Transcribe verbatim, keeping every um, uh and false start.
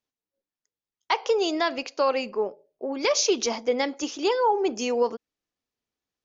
Akken yenna Victor Hugo: "Ulac iǧehden am tikli iwumi d-yewweḍ lḥal."